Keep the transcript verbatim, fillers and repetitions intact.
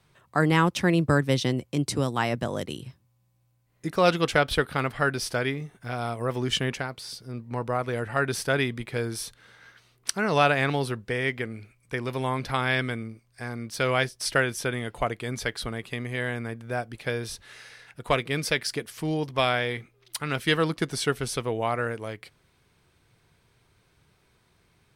are now turning bird vision into a liability. Ecological traps are kind of hard to study, uh, or evolutionary traps, and more broadly, are hard to study because, I don't know, a lot of animals are big and they live a long time. And, and so I started studying aquatic insects when I came here, and I did that because aquatic insects get fooled by, I don't know, if you ever looked at the surface of a water at like